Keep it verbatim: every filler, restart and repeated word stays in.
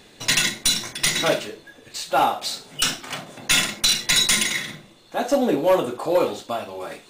touch it, it stops. That's only one of the coils, by the way.